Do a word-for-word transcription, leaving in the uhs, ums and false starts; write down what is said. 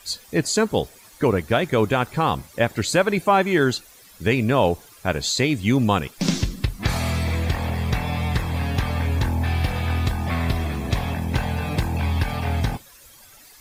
It's simple. Go to geico dot com. After seventy-five years, they know how to save you money.